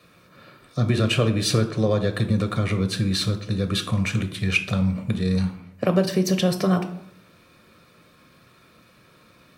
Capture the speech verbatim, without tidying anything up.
Aby začali vysvetľovať a keď nedokážu veci vysvetliť, aby skončili tiež tam, kde je. Robert Fico často na